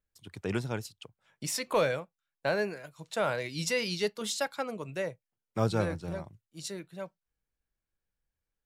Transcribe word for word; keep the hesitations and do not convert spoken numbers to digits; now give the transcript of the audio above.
좋겠다 이런 생각을 했었죠. 있을 거예요. 나는 걱정 안 해. 이제 이제 또 시작하는 건데. 맞아요, 맞아요. 그냥 이제 그냥